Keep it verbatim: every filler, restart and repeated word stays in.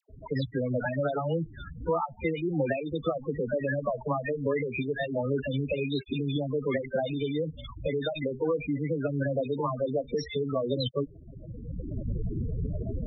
इस फिल्म बताने वाला हूँ। तो आपके देखिए मोडाई को तो आपको पता चला तो आपको वहाँ पे बर्ड देखिए जो शायद मॉडल सही करेगी उसकी लिंक यहाँ पे प्रोवाइड कराई गई है। और एक आप डेको और पीसी से एग्जाम देना चाहते हो तो वहाँ पर आपको स्टेट ब्राउजर इंस्टॉल